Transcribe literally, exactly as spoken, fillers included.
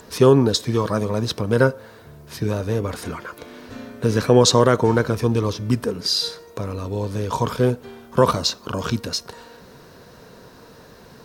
Estudio Radio Gladys Palmera, ciudad de Barcelona. Les dejamos ahora con una canción de los Beatles para la voz de Jorge Rojas, Rojitas.